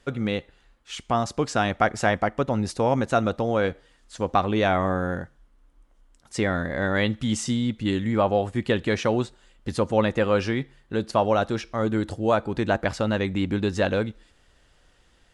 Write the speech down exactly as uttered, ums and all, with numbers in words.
mais je pense pas que ça impacte, ça impacte pas ton histoire. Mais tu sais, admettons, euh, tu vas parler à un, un, un N P C, puis lui, il va avoir vu quelque chose, puis tu vas pouvoir l'interroger. Là, tu vas avoir la touche un, deux, trois à côté de la personne avec des bulles de dialogue.